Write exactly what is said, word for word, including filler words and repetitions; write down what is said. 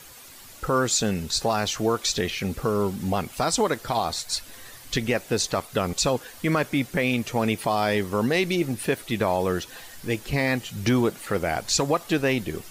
person slash workstation per month. That's what it costs to get this stuff done. So you might be paying twenty-five dollars or maybe even fifty dollars. They can't do it for that. So what do they do?